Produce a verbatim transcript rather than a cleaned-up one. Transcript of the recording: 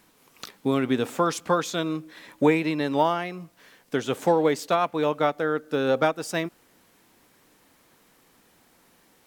We want to be the first person waiting in line. If there's a four-way stop, we all got there at the, about the same